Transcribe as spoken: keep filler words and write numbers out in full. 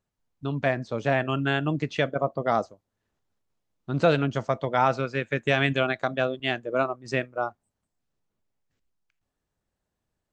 Non penso, cioè, non, non che ci abbia fatto caso. Non so se non ci ho fatto caso, se effettivamente non è cambiato niente, però non mi sembra.